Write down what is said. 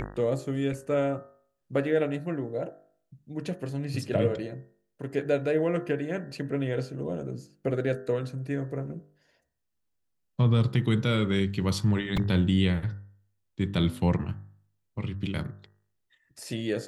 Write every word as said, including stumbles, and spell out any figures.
toda su vida está, va a llegar al mismo lugar, muchas personas ni Es siquiera lo correcto. harían. Porque da, da igual lo que harían, siempre van a llegar a ese lugar, entonces perdería todo el sentido para mí. O darte cuenta de que vas a morir en tal día, de tal forma, horripilante. Sí,